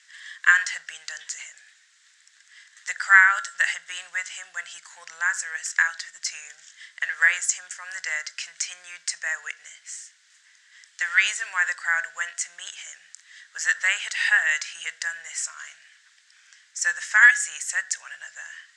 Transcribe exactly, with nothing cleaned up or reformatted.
and had been done to him. The crowd that had been with him when he called Lazarus out of the tomb and raised him from the dead continued to bear witness. The reason why the crowd went to meet him was that they had heard he had done this sign. So the Pharisees said to one another,